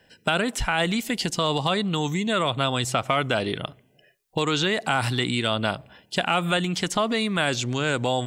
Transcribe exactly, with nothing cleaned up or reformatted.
برای تألیف کتاب‌های نوین راهنمای سفر در ایران. پروژه اهل ایرانم که اولین کتاب این مجموعه با